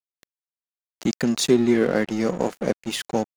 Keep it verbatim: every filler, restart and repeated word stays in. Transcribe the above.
The conciliar idea of episcopacy